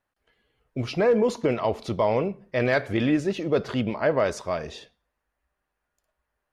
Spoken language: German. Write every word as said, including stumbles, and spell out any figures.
Um schnell Muskeln aufzubauen, ernährt Willi sich übertrieben eiweißreich.